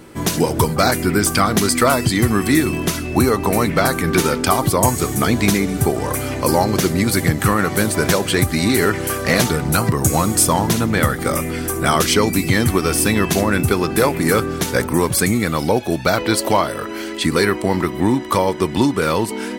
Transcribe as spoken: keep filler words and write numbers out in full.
Welcome back to this Timeless Tracks Year in Review. We are going back into the top songs of nineteen eighty-four, along with the music and current events that helped shape the year, and a number one song in America. Now our show begins with a singer born in Philadelphia that grew up singing in a local Baptist choir. She later formed a group called the Bluebells